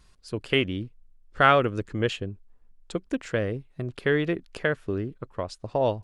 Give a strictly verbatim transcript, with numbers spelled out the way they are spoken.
So Katie, proud of the commission, took the tray and carried it carefully across the hall.